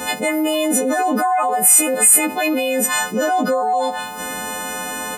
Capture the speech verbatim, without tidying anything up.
It means little girl, it simply means little girl.